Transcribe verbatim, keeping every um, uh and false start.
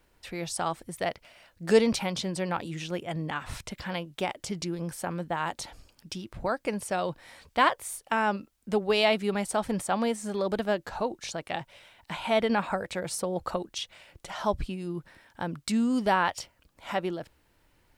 for yourself is that good intentions are not usually enough to kind of get to doing some of that deep work. And so that's um, the way I view myself in some ways, is a little bit of a coach, like a, a head and a heart or a soul coach, to help you um, do that heavy lift.